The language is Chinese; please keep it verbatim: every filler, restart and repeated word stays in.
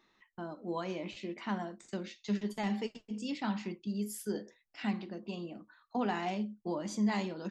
呃，我也是看了，就是就是在飞机上是第一次看这个电影。后来我现在有的